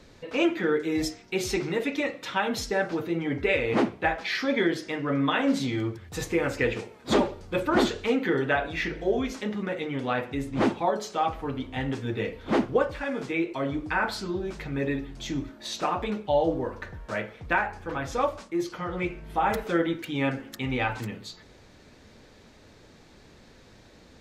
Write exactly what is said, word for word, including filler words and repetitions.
Anchor is a significant timestamp within your day that triggers and reminds you to stay on schedule. So the first anchor that you should always implement in your life is the hard stop for the end of the day. What time of day are you absolutely committed to stopping all work, right? That, for myself, is currently five thirty p m in the afternoons.